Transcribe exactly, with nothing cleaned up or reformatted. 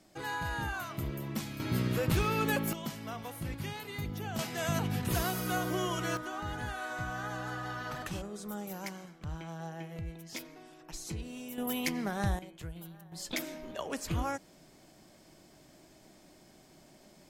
بدون تو من واسه گریه کردم صد بهونه دارم. Close my eyes, I see you in my dreams. No, it's hard.